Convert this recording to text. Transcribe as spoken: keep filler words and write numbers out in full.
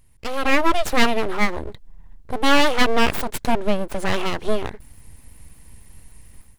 I had already tried it in Holland, but there I had not such good reeds as I have here.